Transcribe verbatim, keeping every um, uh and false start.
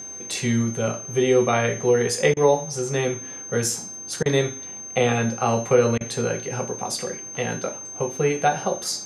to the video by Glorious Egg Roll is his name, or his screen name, and I'll put a link to the GitHub repository, and uh, hopefully that helps.